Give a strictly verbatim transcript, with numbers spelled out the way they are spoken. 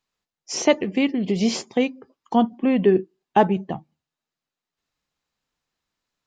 Sept villes du district comptent plus de habitants.